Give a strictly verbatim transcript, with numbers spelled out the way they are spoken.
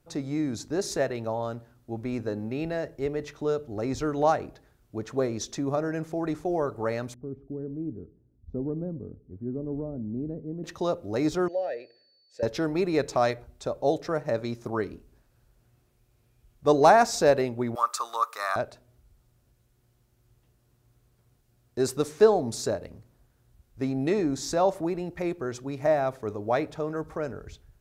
to use this setting on will be the Nina Image Clip Laser Light, which weighs two hundred forty-four grams per square meter. So remember, if you're going to run Nina Image Clip Laser Light, set your media type to Ultra Heavy three. The last setting we want to look at is the film setting. The new self-weeding papers we have for the white toner printers